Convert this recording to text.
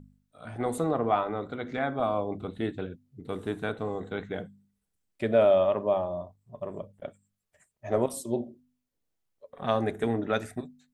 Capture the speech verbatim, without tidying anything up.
احنا وصلنا أربعة، أنا قلت لك لعبة وأنت قلت لي تلاتة، أنت قلت لي تلاتة وأنا قلت لك لعبة. كده أربع أربع لعبة. احنا بص ممكن اه نكتبهم دلوقتي في نوت.